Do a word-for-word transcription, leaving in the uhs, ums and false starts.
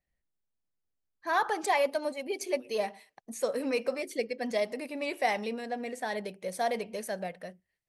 हाँ, पंचायत तो मुझे भी अच्छी लगती है। सो मेरे को भी अच्छी लगती है पंचायत तो, क्योंकि मेरी फैमिली में मतलब मेरे सारे देखते हैं, सारे देखते हैं एक साथ बैठकर।